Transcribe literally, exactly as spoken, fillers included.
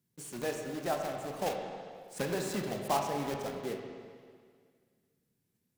死在十字架上之后，神的系统发生一个转变。